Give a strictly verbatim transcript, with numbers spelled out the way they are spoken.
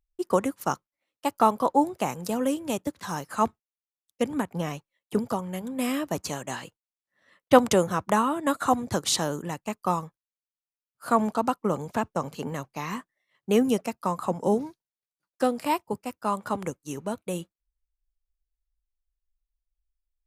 Ý của Đức Phật, các con có uống cạn giáo lý ngay tức thời không? Kính bạch Ngài, chúng con nấn ná và chờ đợi. Trong trường hợp đó, nó không thực sự là các con. Không có bất luận pháp toàn thiện nào cả, nếu như các con không uống. Cơn khát của các con không được dịu bớt đi.